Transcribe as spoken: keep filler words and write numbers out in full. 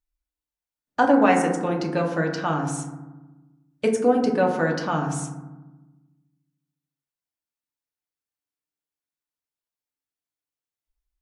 Otherwise it's going to go for a toss. It's going to go for a toss.